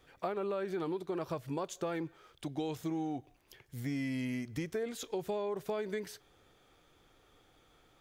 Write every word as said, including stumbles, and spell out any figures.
Analyzing, I'm not going to have much time to go through the details of our findings.